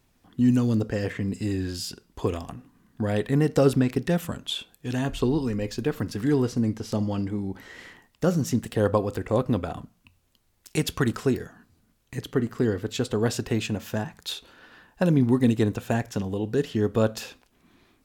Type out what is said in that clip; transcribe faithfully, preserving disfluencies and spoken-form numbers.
You know when the passion is put on, right? And it does make a difference. It absolutely makes a difference. If you're listening to someone who doesn't seem to care about what they're talking about, it's pretty clear. It's pretty clear if it's just a recitation of facts. And I mean, we're going to get into facts in a little bit here, but